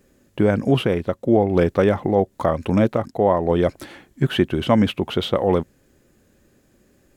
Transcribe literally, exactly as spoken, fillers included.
työn useita kuolleita ja loukkaantuneita koaloja yksityisomistuksessa oleva